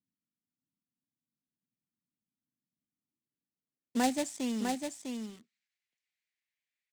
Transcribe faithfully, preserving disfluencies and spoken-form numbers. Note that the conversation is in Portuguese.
Mas assim mas assim